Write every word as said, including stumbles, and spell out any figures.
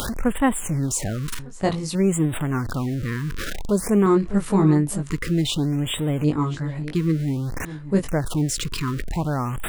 He professed to himself that his reason for not going there was the non-performance of the commission which Lady Ongar had given him with reference to Count Pateroff.